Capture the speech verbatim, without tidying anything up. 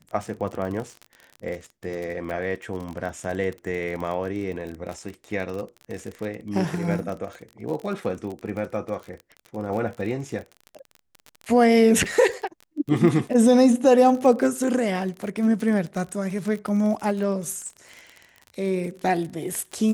hace cuatro años. Este, me había hecho un brazalete maori en el brazo izquierdo. Ese fue mi primer Ajá. tatuaje. ¿Y vos cuál fue tu primer tatuaje? ¿Fue una buena experiencia? Pues es una historia un poco surreal porque mi primer tatuaje fue como a los eh, tal vez